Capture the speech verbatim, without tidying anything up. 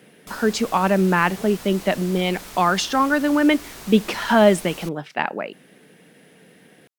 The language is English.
her to automatically think that men are stronger than women because they can lift that weight.